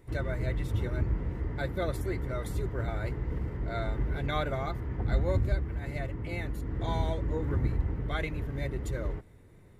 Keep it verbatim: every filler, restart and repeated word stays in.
Got my head just chilling. I fell asleep because I was super high. Um, I nodded off. I woke up and I had ants all over me, biting me from head to toe.